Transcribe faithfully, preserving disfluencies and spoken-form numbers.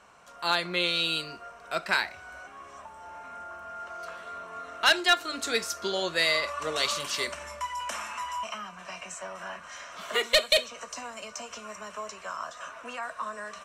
I mean, okay. I'm down for them to explore their relationship. I am Rebecca Silva. I appreciate the tone that you're taking with my bodyguard. We are honored.